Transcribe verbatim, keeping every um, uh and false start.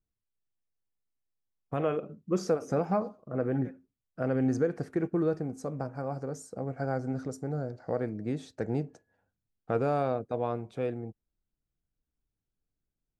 فانا بص، انا الصراحه انا بن... انا بالنسبه لي تفكيري كله دلوقتي متصب على حاجه واحده بس. اول حاجه عايزين نخلص منها الحوار الجيش التجنيد. فده طبعا شايل من